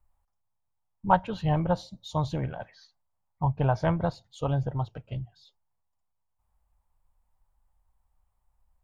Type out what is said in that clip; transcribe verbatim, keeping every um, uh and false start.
Machos y hembras son similares, aunque las hembras suelen ser más pequeñas.